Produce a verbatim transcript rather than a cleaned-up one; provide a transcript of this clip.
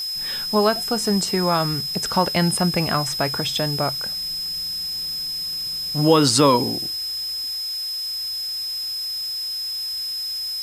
Well, let's listen to, um, it's called And Something Else by Christian Book. Oiseau.